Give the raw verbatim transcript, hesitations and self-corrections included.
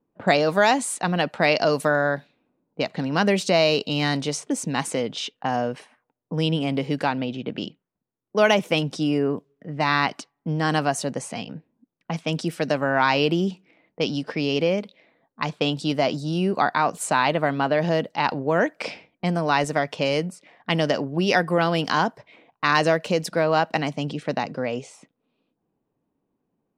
pray over us. I'm going to pray over the upcoming Mother's Day and just this message of leaning into who God made you to be. Lord, I thank you that none of us are the same. I thank you for the variety that you created. I thank you that you are outside of our motherhood at work in the lives of our kids. I know that we are growing up as our kids grow up, and I thank you for that grace.